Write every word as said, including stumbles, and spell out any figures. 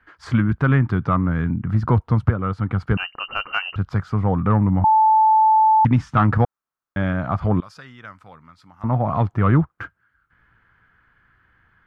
slut eller inte, utan det finns gott om spelare som kan spela trettiosex års ålder om de har gnistan kvar eh, att hålla sig i den formen som han har, alltid har gjort.